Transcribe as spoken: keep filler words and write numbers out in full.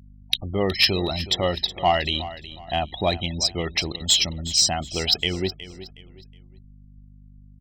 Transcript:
virtual and third-party uh, plugins, virtual instruments, samplers, everything.